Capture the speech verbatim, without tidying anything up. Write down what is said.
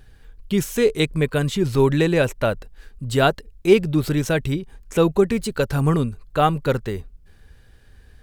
किस्से एकमेकांशी जोडलेले असतात, ज्यात एक दुसरीसाठी चौकटीची कथा म्हणून काम करते.